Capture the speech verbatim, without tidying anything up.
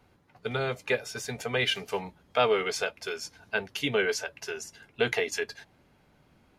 The nerve gets its information from baroreceptors and chemoreceptors located